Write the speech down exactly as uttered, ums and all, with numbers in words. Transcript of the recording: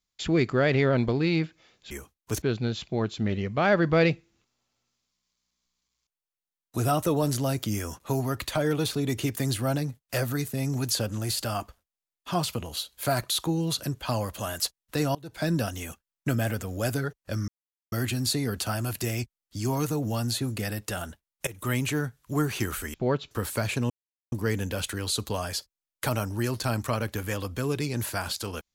This week, right here on Believe, with Business Sports Media. Bye, everybody. Without the ones like you, who work tirelessly to keep things running, everything would suddenly stop. Hospitals, fact schools, and power plants, they all depend on you. No matter the weather, emergency, or time of day, you're the ones who get it done. At Grainger, we're here for you. Sports professional grade industrial supplies. Count on real-time product availability and fast delivery.